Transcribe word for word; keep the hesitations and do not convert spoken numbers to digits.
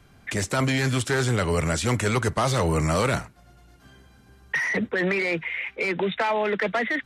¿Qué están viviendo ustedes en la gobernación? ¿Qué es lo que pasa, gobernadora? Pues mire, eh, Gustavo, lo que pasa es